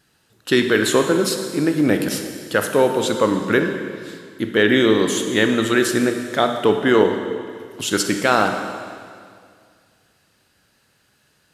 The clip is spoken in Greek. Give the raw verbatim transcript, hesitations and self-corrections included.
Και οι περισσότερες είναι γυναίκες. Και αυτό, όπως είπαμε πριν, η περίοδος, η έμεινος είναι κάτι το οποίο ουσιαστικά